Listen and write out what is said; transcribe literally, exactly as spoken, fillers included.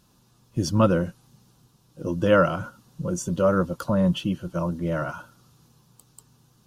His mother, Ildera, was the daughter of a clan chief of Elgara.